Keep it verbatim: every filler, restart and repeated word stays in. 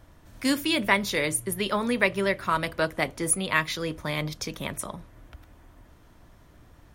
Goofy Adventures is the only regular comic book that Disney actually planned to cancel.